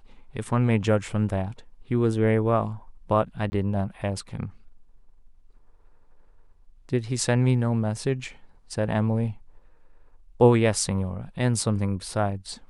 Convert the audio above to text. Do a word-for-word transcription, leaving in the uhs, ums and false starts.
If one may judge from that, he was very well, but I did not ask him. "Did he send me no message?" said Emily. "Oh yes, Signora, and something besides."